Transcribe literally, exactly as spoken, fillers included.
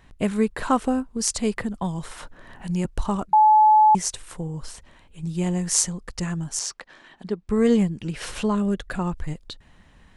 Every cover was taken off, and the apartment blazed forth in yellow silk damask and a brilliantly flowered carpet.